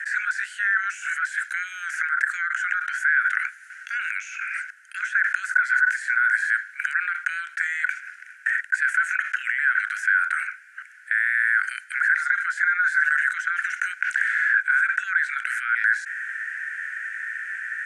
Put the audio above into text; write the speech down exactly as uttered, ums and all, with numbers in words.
Η μας είχε ως βασικό θεματικό άξονα το θέατρο. Όμως, όσα υπόθηκαν σε αυτή τη συνάντηση, μπορώ να πω ότι ξεφεύγουν πολύ από το θέατρο. Ε, ο, ο Μιχάλης Ρέπας είναι ένας δημιουργικός άνθρωπος που δεν μπορείς να του βάλεις